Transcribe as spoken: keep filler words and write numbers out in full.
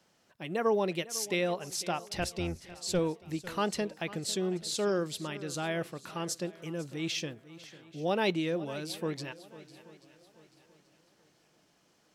I never want to get stale and stop testing, so the content I consume serves my desire for constant innovation. One idea was, for example,